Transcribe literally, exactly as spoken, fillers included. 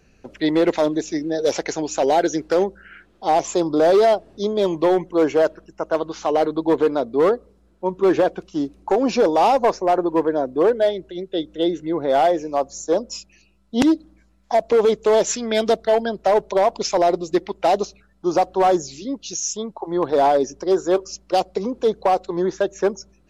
Primeiro, falando desse, né, dessa questão dos salários, então, a Assembleia emendou um projeto que tratava do salário do governador, um projeto que congelava o salário do governador, né, em trinta e três mil reais e novecentos, e aproveitou essa emenda para aumentar o próprio salário dos deputados dos atuais vinte e cinco mil reais e trezentos para trinta e quatro mil e setecentos,